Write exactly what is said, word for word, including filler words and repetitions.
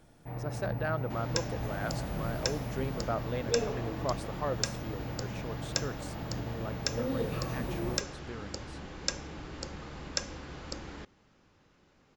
As I sat down to my book at last, my old dream about Lena coming across the harvest field in her short skirts seemed to me like the memory of an actual experience.